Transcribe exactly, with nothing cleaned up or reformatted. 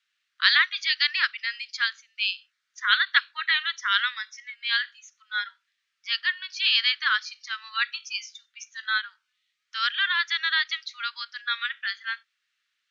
అలాంటి జగన్ని అభినందించాల్సిందే. చాలా తక్కువ టైంలో చాలా మంచి నిర్ణయాలు తీసుకున్నారు. జగన్ నుంచి ఏదైతే ఆశించామో వాటిని చేసి చూపిస్తున్నారు. త్వరలో రాజన్న రాజ్యం చూడబోతున్నామని ప్రజలంతా